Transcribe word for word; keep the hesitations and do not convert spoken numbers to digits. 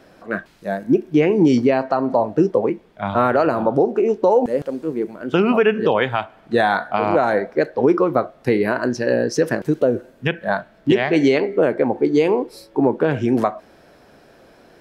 nè, dạ, nhất dáng nhì gia tam toàn tứ tuổi, à, à, đó là mà bốn cái yếu tố để trong cái việc mà anh tứ với đến tuổi hả? Dạ, à. Đúng rồi. Cái tuổi của vật thì hả, anh sẽ xếp hạng thứ tư. Nhất, dạ. Nhất cái dáng, cái một cái dáng của một cái hiện vật